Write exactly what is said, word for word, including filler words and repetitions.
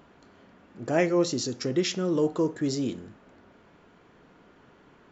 Gyros IS A Traditional Local Cuisine